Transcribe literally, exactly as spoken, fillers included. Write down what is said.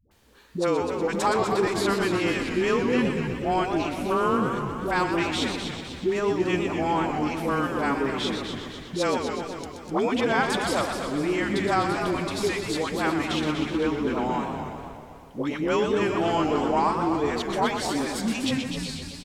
So, the title of today's sermon is Building on a Firm Foundation. Building on a Firm Foundation. So, I want you to ask yourself, in the year two thousand twenty-six, what foundation are you building on? Are you building on the rock that is Christ and his teachings?